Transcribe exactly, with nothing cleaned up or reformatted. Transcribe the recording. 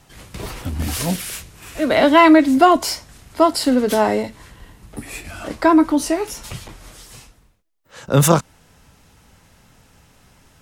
Reimert, wat? Wat zullen we draaien? Ja. Kamerconcert? Een vraag.